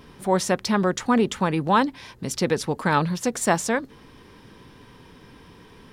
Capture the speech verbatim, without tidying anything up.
For September twenty twenty-one, Miz Tibbetts will crown her successor.